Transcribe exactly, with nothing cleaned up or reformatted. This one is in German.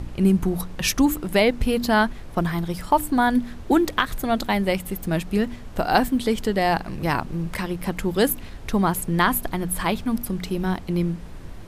In dem Buch Stuf-Welpeter von Heinrich Hoffmann und achtzehnhundertdreiundsechzig zum Beispiel veröffentlichte der ja, Karikaturist Thomas Nast eine Zeichnung zum Thema in dem